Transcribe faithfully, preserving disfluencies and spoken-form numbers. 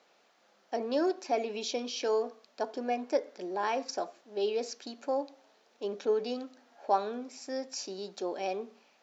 a new television show documented the lives of various people, including Huang Shiqi Joan